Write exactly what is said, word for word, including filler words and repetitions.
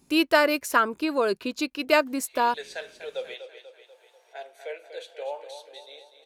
ती तारीख सामकी वळखीची कित्याक दिसता?